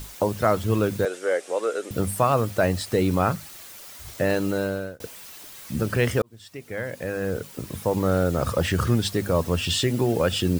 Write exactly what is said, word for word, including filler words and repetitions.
Oh, trouwens, heel leuk tijdens werk. We hadden een, een Valentijnsthema. En uh, dan kreeg je ook een sticker. Uh, van, uh, nou, als je een groene sticker had, was je single. Als je een